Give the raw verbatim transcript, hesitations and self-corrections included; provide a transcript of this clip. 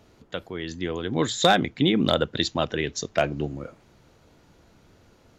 такое сделали. Может, сами к ним надо присмотреться, так думаю.